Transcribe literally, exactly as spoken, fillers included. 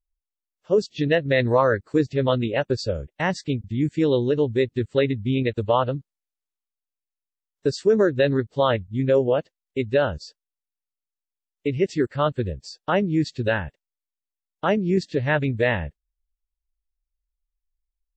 Host Jeanette Manrara quizzed him on the episode, asking, "Do you feel a little bit deflated being at the bottom?" The swimmer then replied, "You know what? It does. It hits your confidence. I'm used to that. I'm used to having bad